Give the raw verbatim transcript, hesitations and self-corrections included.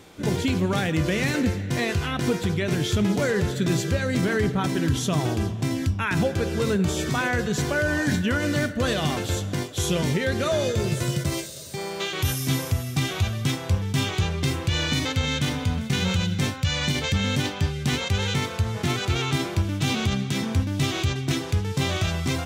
Tea Variety Band, and I put together some words to this very, very popular song. I hope it will inspire the Spurs during their playoffs. So here goes.